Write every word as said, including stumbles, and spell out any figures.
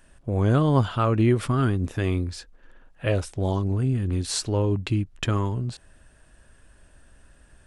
"Well, how do you find things?" asked Longley in his slow, deep tones.